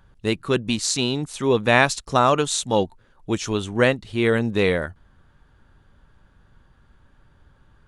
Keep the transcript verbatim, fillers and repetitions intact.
They could be seen through a vast cloud of smoke which was rent here and there.